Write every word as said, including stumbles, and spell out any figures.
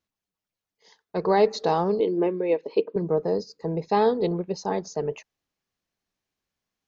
A gravestone in memory of the Hickman brothers can be found in Riverside Cemetery.